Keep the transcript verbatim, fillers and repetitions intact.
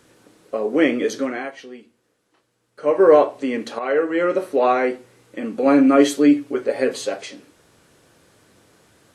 uh, wing is going to actually cover up the entire rear of the fly and blend nicely with the head section.